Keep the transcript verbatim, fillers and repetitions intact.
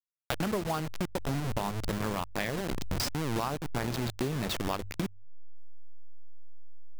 Uh, number one, people own bonds in the Roth I R A. You see a lot of advisors doing this, a lot of people